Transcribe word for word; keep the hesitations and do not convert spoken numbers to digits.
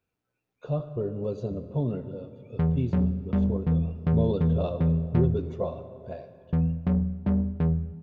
Cockburn was an opponent of appeasement before the Molotov–Ribbentrop Pact.